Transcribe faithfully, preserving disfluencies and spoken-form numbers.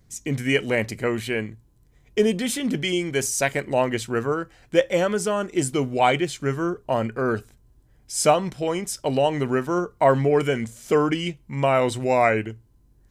into the Atlantic Ocean. In addition to being the second longest river, the Amazon is the widest river on Earth. Some points along the river are more than thirty miles wide.